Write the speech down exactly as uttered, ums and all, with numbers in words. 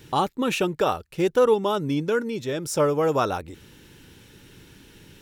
આત્મશંકા ખેતરોમાં નીંદણની જેમ સળવળવા લાગી.